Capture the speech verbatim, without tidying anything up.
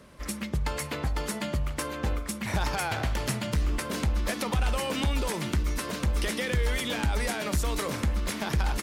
Esto para todo el mundo que quiere vivir la vida de nosotros.